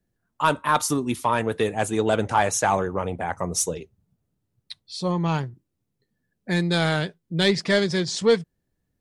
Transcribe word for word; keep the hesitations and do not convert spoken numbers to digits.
I'm absolutely fine with it as the eleventh highest salary running back on the slate. So am I. And uh, Nice Kevin said Swift